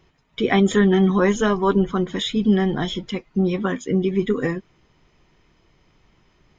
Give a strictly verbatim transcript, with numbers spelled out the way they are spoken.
Die einzelnen Häuser wurden von verschiedenen Architekten jeweils individuell.